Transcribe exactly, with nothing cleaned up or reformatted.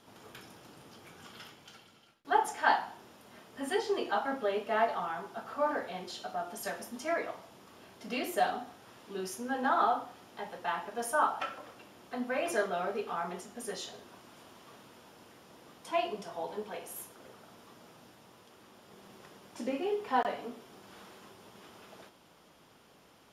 Let's cut. Position the upper blade guide arm a quarter inch above the surface material. To do so, loosen the knob at the back of the saw and raise or lower the arm into position. Tighten to hold in place. To begin cutting,